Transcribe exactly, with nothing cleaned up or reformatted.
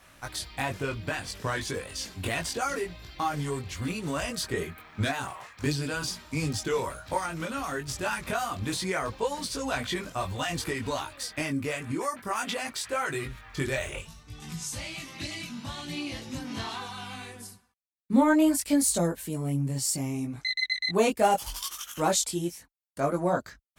At the best prices. Get started on your dream landscape now. Visit us in-store or on menards dot com to see our full selection of landscape blocks and get your project started today. Save big money at Menards. Mornings can start feeling the same. Wake up, brush teeth, go to work.